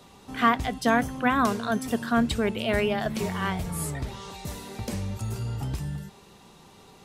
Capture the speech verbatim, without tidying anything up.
Pat a dark brown onto the contoured area of your eyes.